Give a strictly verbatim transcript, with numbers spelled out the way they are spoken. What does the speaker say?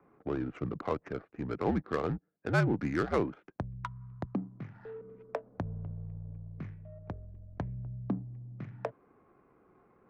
Williams from the podcast team at Omicron, and I will be your host.